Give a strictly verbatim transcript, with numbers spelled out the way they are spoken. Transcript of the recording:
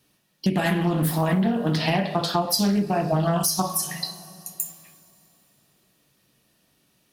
Die beiden wurden Freunde und Head war Trauzeuge bei Bernards Hochzeit.